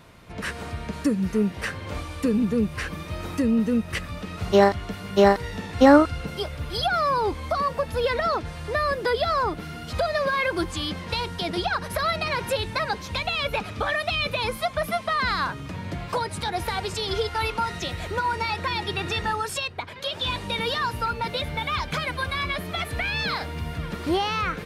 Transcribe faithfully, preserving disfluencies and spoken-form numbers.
よ、よ、よ。よ、よ、ポンコツ野郎、なんだよ。人の悪口言ってっけどよ、そうならちっとも聞かねえぜ、ボロネーゼ、スパスパ。こっちとら寂しい一人ぼっち、脳内会議で自分を知った、聞き合ってるよ。そんなですならカルボナーラスパスパ。いや、